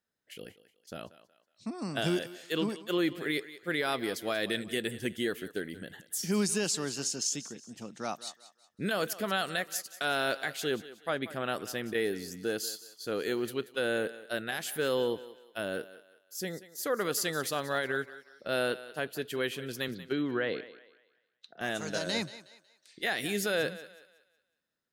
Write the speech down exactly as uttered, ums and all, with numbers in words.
actually. So hmm. uh, who, it'll who, it'll be pretty pretty obvious why I didn't get into gear for thirty minutes. Who is this, or is this a secret until it drops? No, it's coming out next. Uh, actually, it'll probably be coming out the same day as this. So it was with the a Nashville uh, sing, sort of a singer-songwriter uh, type situation. His name's Boo Ray. And, I've heard that uh, name. Yeah, he's a